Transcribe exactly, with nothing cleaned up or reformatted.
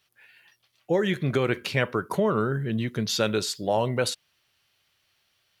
Or you can go to Camper Corner and you can send us long messages